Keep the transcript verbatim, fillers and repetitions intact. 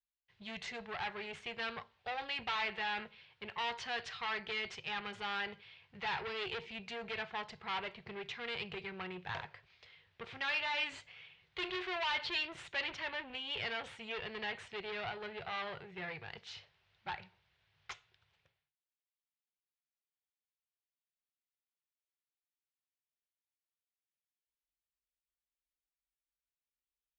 YouTube, wherever you see them. Only buy them in Ulta, Target, Amazon. That way, if you do get a faulty product, you can return it and get your money back. But for now, you guys, thank you for watching, spending time with me, and I'll see you in the next video. I love you all very much. Bye.